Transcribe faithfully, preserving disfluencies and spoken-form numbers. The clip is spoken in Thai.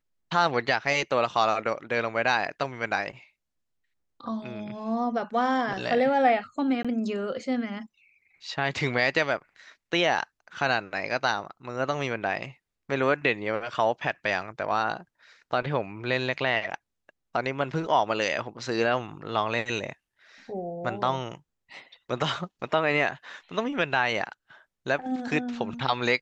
ถ้าหมดอยากให้ตัวละครเราเดินเดินลงไปได้ต้องมีบันไดอ๋ออืมแบบว่านั่นแหละเขาเรียกว่าอะไรอะข้อแม้มันเยอะใช่ไหมใช่ถึงแม้จะแบบเตี้ยขนาดไหนก็ตามอะมันก็ต้องมีบันไดไม่รู้ว่าเดี๋ยวนี้เขาแพทไปยังแต่ว่าตอนที่ผมเล่นแรกๆอ่ะตอนนี้มันเพิ่งออกมาเลยอะผมซื้อแล้วผมลองเล่นเลยโมันต้องอ้มันต้องมันต้องไอเนี้ยมันต้องมีบันไดอ่ะแล้วเออเอคืออผมทำเล็ก